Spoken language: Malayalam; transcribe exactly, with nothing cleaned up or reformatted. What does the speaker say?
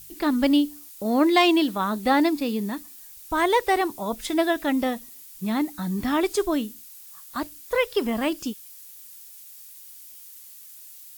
കമ്പനി ഓൺലൈനിൽ വാഗ്ദാനം ചെയ്യുന്ന പലതരം ഓപ്ഷനുകൾ കണ്ട് ഞാൻ അന്ധാളിച്ചുപോയി. അത്രയ്ക്ക് വെറൈറ്റി.